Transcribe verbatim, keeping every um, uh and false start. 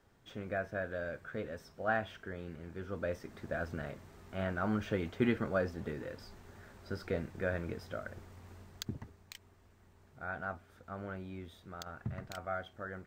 showing you guys how to create a splash screen in Visual Basic two thousand eight, and I'm going to show you two different ways to do this. So let's get, go ahead and get started. Alright, and I've, I'm going to use my antivirus program